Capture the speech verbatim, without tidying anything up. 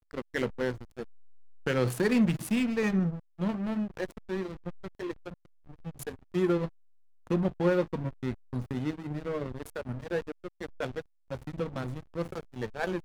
creo que lo puedes hacer. Pero ser invisible, no, no, eso te digo, no creo que le encuentre ningún sentido. ¿Cómo puedo como que conseguir dinero de esa manera? Yo creo que tal vez haciendo más bien cosas ilegales